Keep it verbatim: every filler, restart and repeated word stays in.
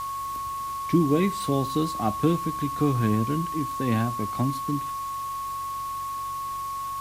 Two wave sources are perfectly coherent if they have a constant